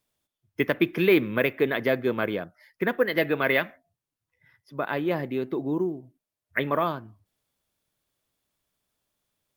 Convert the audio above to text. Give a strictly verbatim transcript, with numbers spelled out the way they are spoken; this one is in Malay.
Tetapi klaim mereka nak jaga Maryam. Kenapa nak jaga Maryam? Sebab ayah dia Tok Guru, Imran.